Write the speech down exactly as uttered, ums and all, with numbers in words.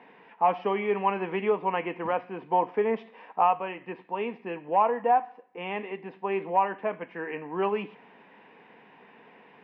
I'll show you in one of the videos when I get the rest of this boat finished, uh, but it displays the water depth and it displays water temperature in really